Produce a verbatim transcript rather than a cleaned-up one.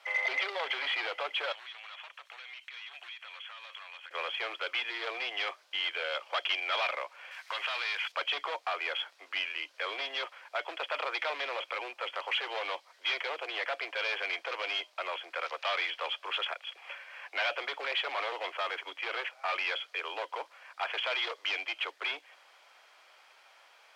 Continua el judici d'Atocha avui amb una forta polèmica i un bullit en la sala durant les declaracions de Billy el Niño i de Joaquín Navarro. González Pacheco, àlies Billy el Niño, ha contestat radicalment a les preguntes de José Bono, dient que no tenia cap interès en intervenir en els interrogatoris dels processats. Nega també conèixer Manuel González Gutiérrez, àlies El Loco, a Cesario Biendicho Pri,